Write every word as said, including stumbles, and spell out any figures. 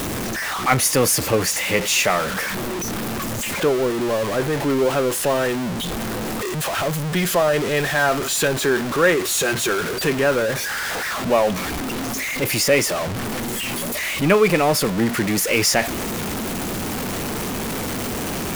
I'm still supposed to hit Shark. Don't worry, love. I think we will have a fine... be fine and have censored, great censored together. Well, if you say so. You know, we can also reproduce asexual...